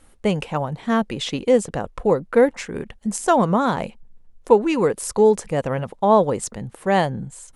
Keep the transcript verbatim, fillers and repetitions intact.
Think how unhappy she is about poor Gertrude, and so am I, for we were at school together and have always been friends."